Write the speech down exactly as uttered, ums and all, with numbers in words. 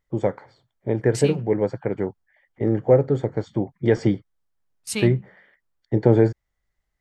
tú sacas. En el tercero Sí, vuelvo a sacar yo. En el cuarto sacas tú. Y así, sí. ¿sí? Entonces